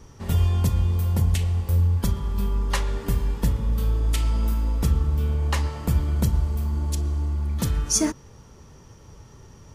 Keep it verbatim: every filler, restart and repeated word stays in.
下。